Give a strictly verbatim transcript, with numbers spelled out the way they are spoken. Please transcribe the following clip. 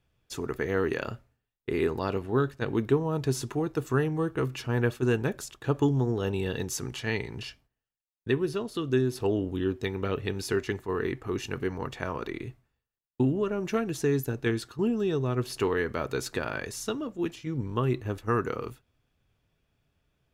sort of area. A lot of work that would go on to support the framework of China for the next couple millennia and some change. There was also this whole weird thing about him searching for a potion of immortality. What I'm trying to say is that there's clearly a lot of story about this guy, some of which you might have heard of.